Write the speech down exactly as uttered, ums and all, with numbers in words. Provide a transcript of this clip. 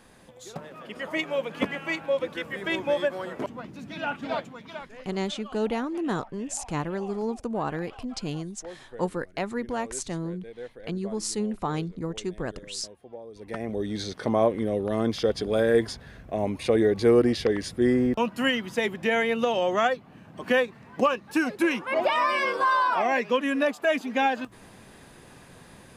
Keep your feet moving, keep your feet moving, keep your feet moving. Just get out, get out, get out. And as you go down the mountain, scatter a little of the water it contains over every black stone, and you will soon find your two brothers. Football is a game where you just come out, you know, run, stretch your legs, um, show your agility, show your speed. On three, we say Vidarian Low, all right? Okay? One, two, three. Vidarian Low! All right, go to your next station, guys.